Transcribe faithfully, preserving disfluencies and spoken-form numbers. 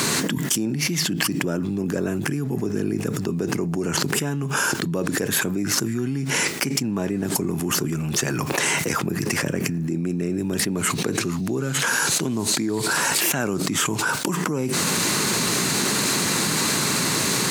του κίνησης, του τρίτου άλμπουμ των Γκαλαντρίο, που αποτελείται από τον Πέτρο Μπούρα στο πιάνο, τον Μπάμπη Καρασαβίδη στο βιολί και την Μαρίνα Κολοβού στο βιολοντσέλο. Έχουμε και τη χαρά και την τιμή να είναι μαζί μας ο Πέτρος Μπούρας, τον οποίο θα ρωτήσω πώς προέκυψε